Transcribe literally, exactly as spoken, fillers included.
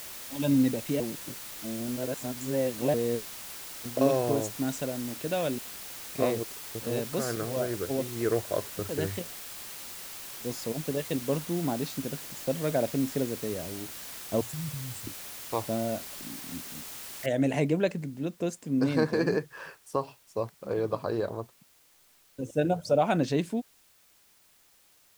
لازم يبقى فيه ورسمات زي بوست اه مثلا وكده ولا اه ايه؟ مت- آه، متوقع بص ان هو هو يبقى هو فيه روح اكتر انت كده. داخل، بص هو انت داخل برضو، معلش انت داخل تتفرج على فيلم سيرة ذاتية او او فيلم رومانسي. ف صح. هيعمل هيجيب لك البلوت تويست منين؟ فاهمني؟ صح صح، ايوه ده حقيقي عامة. بس انا بصراحة انا شايفه